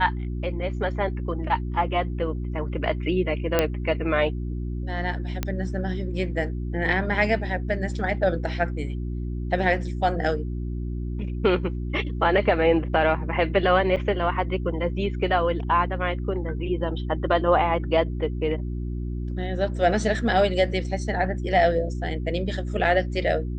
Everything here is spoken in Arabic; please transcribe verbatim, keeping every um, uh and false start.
الناس مثلا تكون لا جد وبت- وتبقى تقيلة كده وهي بتتكلم معاكي؟ لا لا، بحب الناس دماغها خفيف جدا. انا اهم حاجه بحب الناس اللي معايا تبقى بتضحكني دي. بحب الحاجات الفن قوي. وانا كمان بصراحة بحب اللي هو الناس اللي هو حد يكون لذيذ كده والقعدة معاه تكون لذيذة، مش حد بقى اللي هو قاعد جد كده. بالظبط، تبقى ناس رخمه قوي بجد، بتحس ان القعده تقيله قوي اصلا، يعني التانيين بيخففوا القعده كتير قوي.